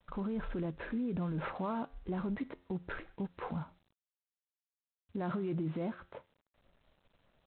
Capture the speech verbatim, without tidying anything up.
Courir sous la pluie et dans le froid la rebute au plus haut point. La rue est déserte.